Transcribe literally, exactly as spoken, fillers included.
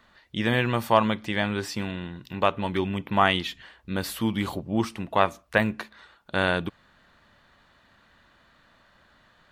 E da mesma forma que tivemos assim um, um Batmobile muito mais maçudo e robusto, um quase tanque uh, do